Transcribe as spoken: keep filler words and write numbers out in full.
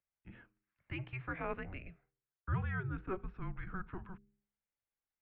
Thank you for having me. Earlier in this episode, we heard from Professor